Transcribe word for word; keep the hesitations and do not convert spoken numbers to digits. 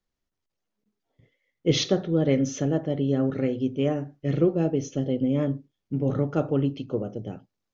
Estatuaren salatari aurre egitea errugabe zarenean borroka politiko bat da.